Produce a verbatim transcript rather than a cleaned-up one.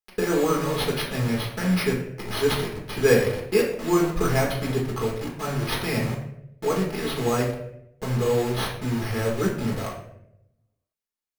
If there were no such thing as friendship existed today, it would perhaps be difficult to understand what it is like from those who have written about it.